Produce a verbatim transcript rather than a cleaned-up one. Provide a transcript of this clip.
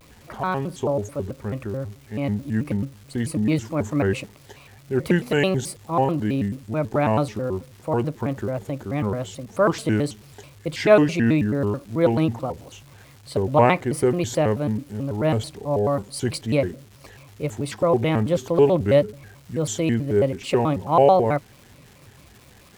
console for the printer, and you can see some useful information. There are two things on the web browser for the printer I think are interesting. First is it shows you your real ink levels. So black is seventy-seven and the rest are sixty-eight. If we scroll down just a little bit, you'll see that it's showing all our